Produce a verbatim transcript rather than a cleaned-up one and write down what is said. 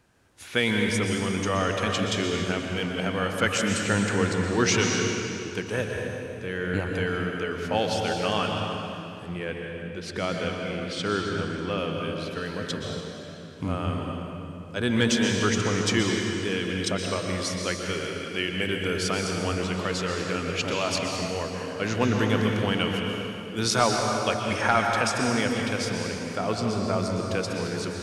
things that we want to draw our attention to and have and have our affections turned towards and worship, they're dead. They're yeah. they're they're false. They're not. And yet, this God that we serve and that we love is very much alive. Mm-hmm. Um, I didn't mention it in verse twenty-two uh, when you talked about these, like the, they admitted the signs and wonders that Christ had already done. They're still asking for more. I just wanted to bring up the point of this is how, like, we have testimony after testimony, thousands and thousands of testimonies of